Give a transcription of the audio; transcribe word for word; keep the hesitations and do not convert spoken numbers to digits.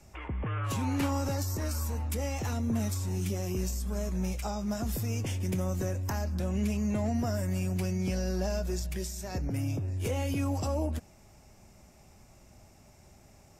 You know that since the day I met you, yeah, you swept me off my feet. You know that I don't need no money when your love is beside me. Yeah, you open